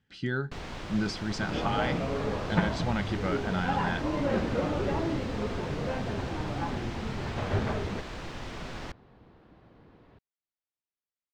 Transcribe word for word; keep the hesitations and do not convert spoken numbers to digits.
here in this recent high, and I just want to keep a, an eye on that.